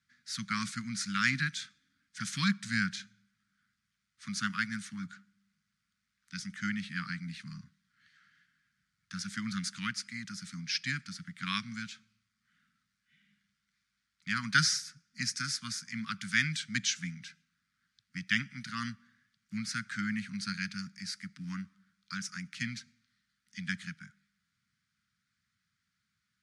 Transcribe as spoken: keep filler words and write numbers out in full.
sogar für uns leidet, verfolgt wird von seinem eigenen Volk, dessen König er eigentlich war. Dass er für uns ans Kreuz geht, dass er für uns stirbt, dass er begraben wird. Ja, und das ist das, was im Advent mitschwingt. Wir denken dran, unser König, unser Retter ist geboren als ein Kind in der Krippe.